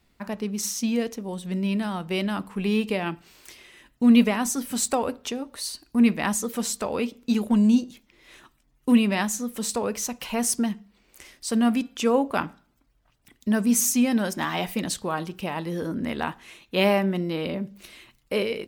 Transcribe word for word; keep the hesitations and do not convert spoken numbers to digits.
det vi siger til vores veninder og venner og kollegaer. Universet forstår ikke jokes. Universet forstår ikke ironi. Universet forstår ikke sarkasme. Så når vi joker, når vi siger noget sådan, nej, jeg finder sgu aldrig kærligheden, eller ja, men øh, øh,